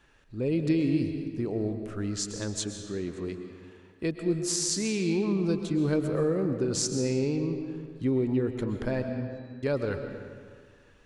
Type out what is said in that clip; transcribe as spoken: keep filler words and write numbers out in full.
"Lady," the old priest answered gravely, "it would seem that you have earned this name, you and your companion together.